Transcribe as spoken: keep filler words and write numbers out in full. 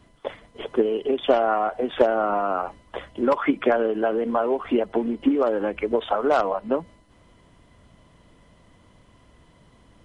este, esa esa lógica de la demagogia punitiva de la que vos hablabas, ¿no?